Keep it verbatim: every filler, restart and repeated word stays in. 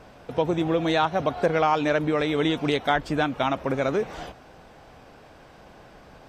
பகுதி முழுமையாக பக்தர்களால் நிரம்பி வழியக்கூடிய காட்சி தான் காணப்படுகிறது.